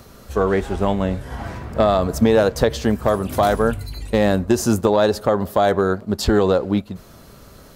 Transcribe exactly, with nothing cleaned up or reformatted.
For our racers only. Um, it's made out of Textreme carbon fiber, and this is the lightest carbon fiber material that we could